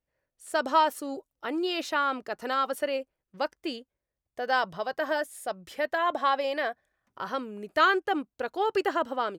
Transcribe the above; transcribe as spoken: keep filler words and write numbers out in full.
सभासु अन्येषां कथनावसरे वक्ति तदा भवतः सभ्यताभावेन अहं नितान्तं प्रकोपितः भवामि।